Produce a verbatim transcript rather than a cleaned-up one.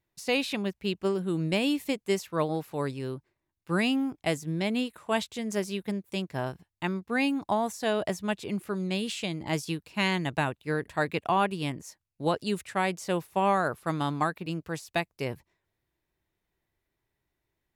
conversation with people who may fit this role for you. Bring as many questions as you can think of, and bring also as much information as you can about your target audience, what you've tried so far from a marketing perspective.